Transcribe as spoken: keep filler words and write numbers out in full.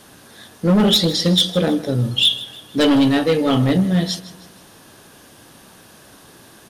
número cinc-cents quaranta-dos, denominada igualment Maestrat.